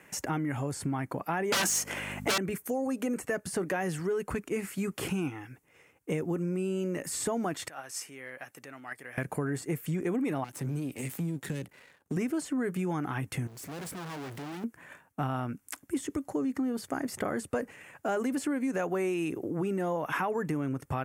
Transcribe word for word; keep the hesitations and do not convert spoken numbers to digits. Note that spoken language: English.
I'm your host, Michael Arias. And before we get into the episode, guys, really quick, if you can, it would mean so much to us here at the Dental Marketer headquarters. If you, it would mean a lot to me if you could leave us a review on iTunes. Let us know how we're doing. Um, it'd be super cool if you can leave us five stars, but uh, leave us a review. That way we know how we're doing with the podcast.